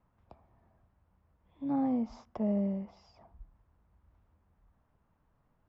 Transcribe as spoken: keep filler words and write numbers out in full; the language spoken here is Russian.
на стс